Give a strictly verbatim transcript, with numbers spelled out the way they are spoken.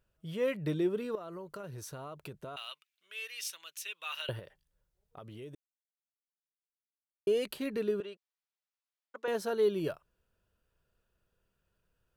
ये डिलीवरी वालों का हिसाब किताब मेरी समझ से बाहर है। अब ये एक ही डिलीवरी का पैसा ले लिया।